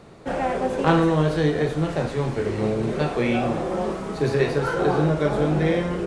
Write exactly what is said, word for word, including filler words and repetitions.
Ah, no, no, esa es una canción, pero nunca fui... Es, es, es una canción de...